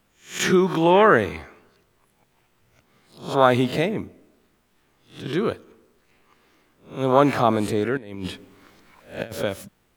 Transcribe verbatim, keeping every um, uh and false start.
to glory. That's why he came, to do it. And one commentator named F F